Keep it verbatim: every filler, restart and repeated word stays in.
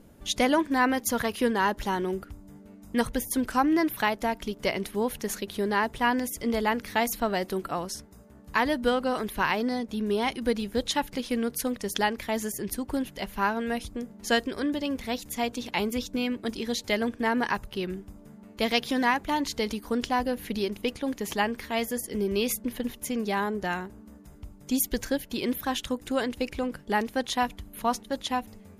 Stellungnahme zur Regionalplanung. Noch bis zum kommenden Freitag liegt der Entwurf des Regionalplanes in der Landkreisverwaltung aus. Alle Bürger und Vereine, die mehr über die wirtschaftliche Nutzung des Landkreises in Zukunft erfahren möchten, sollten unbedingt rechtzeitig Einsicht nehmen und ihre Stellungnahme abgeben. Der Regionalplan stellt die Grundlage für die Entwicklung des Landkreises in den nächsten fünfzehn Jahren dar. Dies betrifft die Infrastrukturentwicklung, Landwirtschaft, Forstwirtschaft,